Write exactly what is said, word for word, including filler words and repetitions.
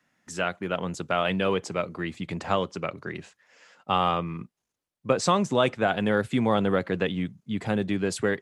exactly that one's about. I know it's about grief. You can tell it's about grief. Um, but songs like that, and there are a few more on the record that you you kind of do this where